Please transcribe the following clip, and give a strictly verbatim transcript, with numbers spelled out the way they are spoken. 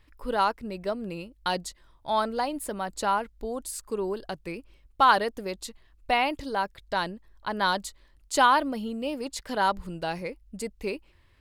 ਖ਼ੁਰਾਕ ਨਿਗਮ ਨੇ ਅੱਜ ਔਨਲਾਈਨ ਸਮਾਚਾਰ ਪੋਰਟ ਸਕਰੋਲ ਅਤੇ ਭਾਰਤ ਵਿੱਚ ਪੈਂਹਠ ਲੱਖ ਟਨ ਅਨਾਜ ਚਾਰ ਮਹੀਨੇ ਵਿੱਚ ਖ਼ਰਾਬ ਹੁੰਦਾ ਹੈ, ਜਿੱਥੇ